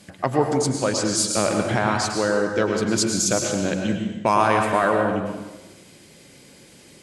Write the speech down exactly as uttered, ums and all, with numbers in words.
I've worked in some places uh, in the past where there was a misconception that you buy a firewall and you